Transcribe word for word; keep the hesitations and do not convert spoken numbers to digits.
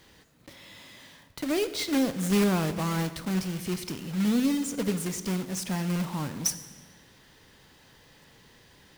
To reach net zero by twenty fifty, millions of existing Australian homes